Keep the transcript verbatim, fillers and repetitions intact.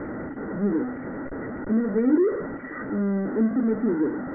zero in a very um, informative way.